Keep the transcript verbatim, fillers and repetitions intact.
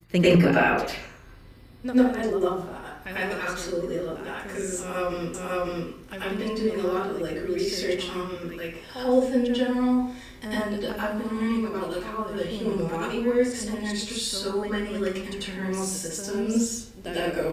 think, think about. about. No, no, I love that. I absolutely love that because um, um, I've been doing a lot of like research on like health in general, and I've been learning about like how the human body works, and there's just so many like internal systems that go